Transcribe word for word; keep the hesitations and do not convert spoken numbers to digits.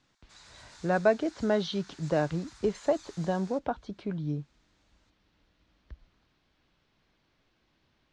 La baguette magique d'Harry est faite d'un bois particulier.